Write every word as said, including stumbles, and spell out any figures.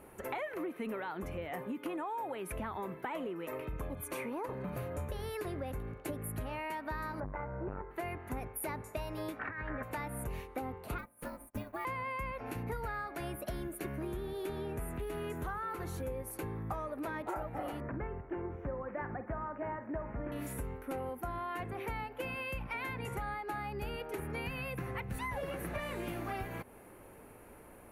everything around here. You can always count on Bailiwick. It's true. Bailiwick takes care of all of us, never puts up any kind of fuss. The castle steward who always aims to please. He polishes all of my trophies, making sure that my dog has no fleas. Provides a hanky anytime I need to sneeze. Achoo! He's Bailiwick.